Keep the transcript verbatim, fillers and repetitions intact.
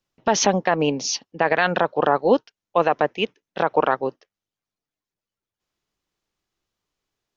Passen camins de gran recorregut o de petit recorregut.